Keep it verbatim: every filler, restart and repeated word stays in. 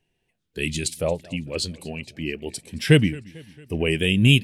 They just felt he wasn't going to be able to contribute the way they needed.